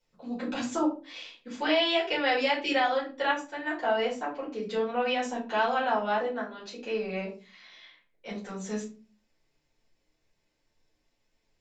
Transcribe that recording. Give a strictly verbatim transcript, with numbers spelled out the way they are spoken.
Como, ¿qué pasó? Y fue ella que me había tirado el trasto en la cabeza porque yo no lo había sacado a lavar en la noche que llegué. Entonces,